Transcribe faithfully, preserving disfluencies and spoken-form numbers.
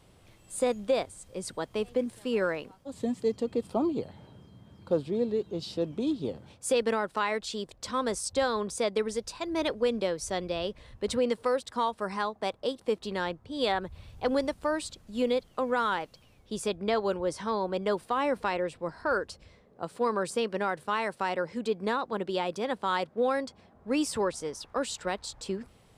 said this is what they've been fearing. Since they took it from here, because really it should be here. Saint Bernard Fire Chief Thomas Stone said there was a ten minute window Sunday between the first call for help at eight fifty-nine p m and when the first unit arrived. He said no one was home and no firefighters were hurt. A former Saint Bernard firefighter who did not want to be identified warned resources are stretched too thin.